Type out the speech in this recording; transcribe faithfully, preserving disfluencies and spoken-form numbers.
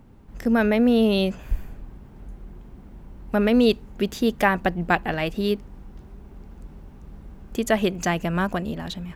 คือมันไม่มีมันไม่มีวิธีการปฏิบัติอะไรที่ที่จะเห็นใจกันมากกว่านี้แล้วใช่ไหม